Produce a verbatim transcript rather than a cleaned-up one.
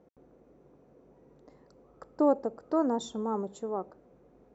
кто то кто наша мама чувак